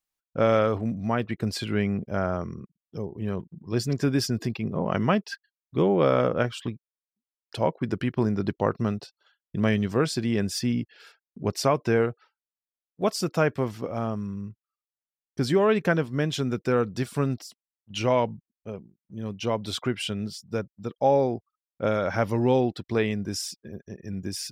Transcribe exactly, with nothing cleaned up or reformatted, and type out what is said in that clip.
uh, who might be considering, um, oh, you know, listening to this and thinking, oh, I might go uh, actually talk with the people in the department in my university and see what's out there. What's the type of, um, because you already kind of mentioned that there are different job, uh, you know, job descriptions that, that all uh, have a role to play in this, in this